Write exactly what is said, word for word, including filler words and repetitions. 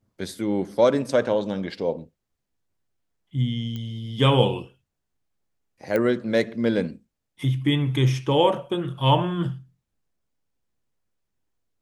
Bist du vor den zweitausendern gestorben? Jawohl. Harold Macmillan. Ich bin gestorben am